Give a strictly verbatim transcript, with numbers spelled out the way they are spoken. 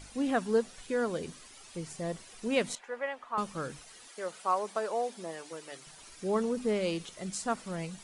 "We have lived purely," they said. "We have striven and conquered." They were followed by old men and women, worn with age and suffering,